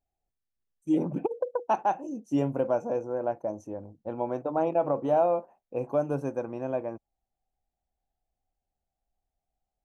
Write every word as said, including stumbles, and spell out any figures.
Siempre, siempre pasa eso de las canciones. El momento más inapropiado es cuando se termina la canción.